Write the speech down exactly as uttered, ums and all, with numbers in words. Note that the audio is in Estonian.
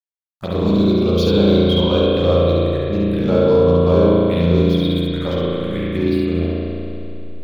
aga muidugi tuleb selle juures olla ettevaatlik ning ülekoormata aju- ja lõõtsusest kasutada kõike teistpidi.